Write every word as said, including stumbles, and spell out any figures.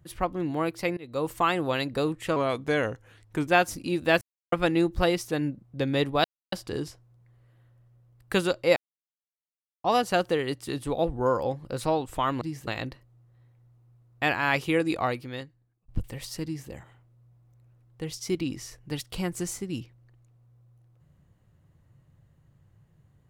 it's probably more exciting to go find one and go chill out there. Because that's, that's more of a new place than the Midwest is. Because all that's out there, it's it's all rural. It's all farmland. And I hear the argument, but there's cities there. There's cities. There's Kansas City.